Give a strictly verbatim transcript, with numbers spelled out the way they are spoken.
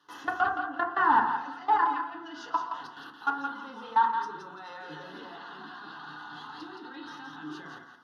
I'm busy acting away over here. Doing great stuff, I'm sure.